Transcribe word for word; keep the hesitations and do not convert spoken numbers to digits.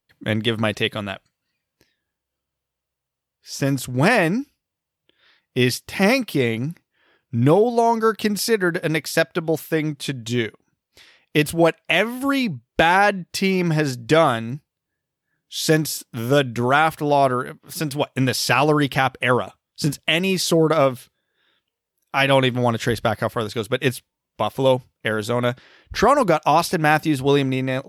and give my take on that. Since when is tanking no longer considered an acceptable thing to do? It's what every bad team has done since the draft lottery, since what, in the salary cap era, since any sort of, I don't even want to trace back how far this goes, but it's Buffalo, Arizona. Toronto got Austin Matthews, William